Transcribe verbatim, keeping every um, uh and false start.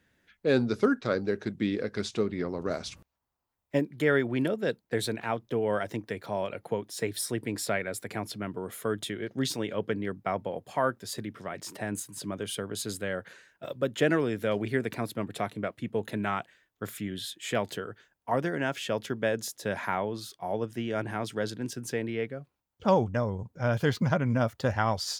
And the third time, there could be a custodial arrest. And Gary, we know that there's an outdoor, I think they call it a, quote, safe sleeping site, as the council member referred to. It recently opened near Balboa Park. The city provides tents and some other services there. Uh, but generally, though, we hear the council member talking about people cannot refuse shelter. Are there enough shelter beds to house all of the unhoused residents in San Diego? Oh, no, uh, there's not enough to house